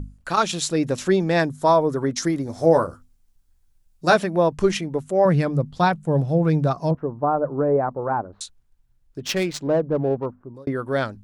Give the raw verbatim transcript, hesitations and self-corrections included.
Cautiously, the three men followed the retreating horror, Leffingwell pushing before him the platform holding the ultraviolet ray apparatus. The chase led them over familiar ground.